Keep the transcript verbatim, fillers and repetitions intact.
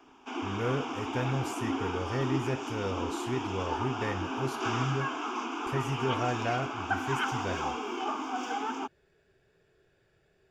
Le est annoncé que le réalisateur suédois Ruben Östlund présidera la du festival.